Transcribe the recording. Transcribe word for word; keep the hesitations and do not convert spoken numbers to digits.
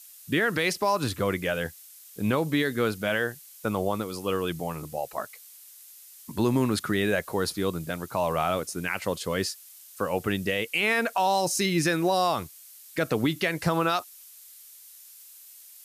Beer and baseball just go together. And no beer goes better than the one that was literally born in a ballpark. Blue Moon was created at Coors Field in Denver, Colorado. It's the natural choice for opening day and all season long. Got the weekend coming up.